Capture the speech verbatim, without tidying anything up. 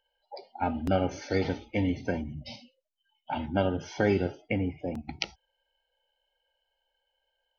I'm not afraid of anything. I'm not afraid of anything.